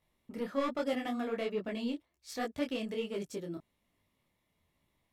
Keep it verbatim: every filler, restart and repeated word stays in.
ഗൃഹോപകരണങ്ങളുടെ വിപണിയിൽ ശ്രദ്ധ കേന്ദ്രീകരിച്ചിരുന്നു.